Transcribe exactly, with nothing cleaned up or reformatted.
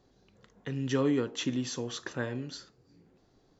Enjoy your Chilli Sauce Clams